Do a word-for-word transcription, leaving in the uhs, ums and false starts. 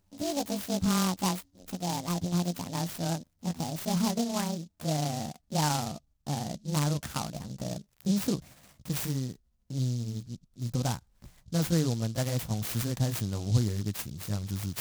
第一个就是他在这个来宾他就讲到说 ，OK， 所以还有另外一个要呃纳入考量的因素，就是你你多大？那所以我们大概从十岁开始呢，我们会有一个倾向，就是